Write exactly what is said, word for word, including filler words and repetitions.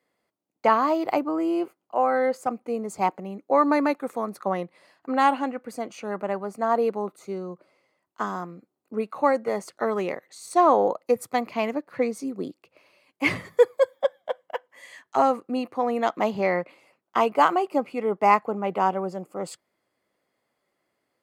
died, I believe, or something is happening, or my microphone's going. I'm not one hundred percent sure, but I was not able to um, record this earlier. So it's been kind of a crazy week of me pulling up my hair. I got my computer back when my daughter was in first